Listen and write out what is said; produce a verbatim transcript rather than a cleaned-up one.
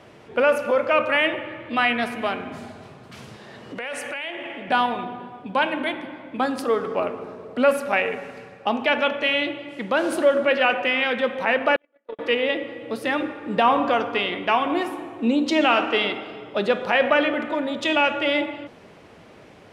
Plus four का friend minus one, best friend down one bit बंस road पर plus five. हम क्या करते हैं कि बंस रोड पर जाते हैं और जो फाइव वाले बिट होते हैं उसे हम डाउन करते हैं, डाउन मीन्स नीचे लाते हैं, और जब फाइव वाले बिट को नीचे लाते हैं